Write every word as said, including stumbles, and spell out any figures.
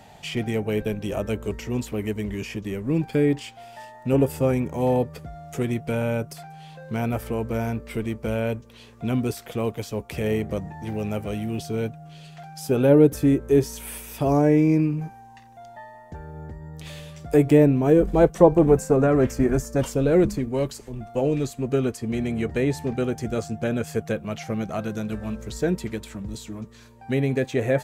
shittier way than the other good runes while giving you a shittier rune page. Nullifying Orb, pretty bad. Mana Flow Band, pretty bad. Nimbus Cloak is okay, but you will never use it. Celerity is fine. Again, my, my problem with Celerity is that Celerity works on bonus mobility, meaning your base mobility doesn't benefit that much from it other than the one percent you get from this rune. Meaning that you have